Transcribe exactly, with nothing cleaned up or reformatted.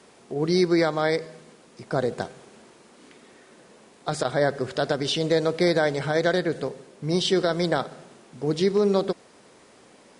オリーブ山へ行かれた。朝早く再び神殿の境内に入られると、民衆が皆ご自分のと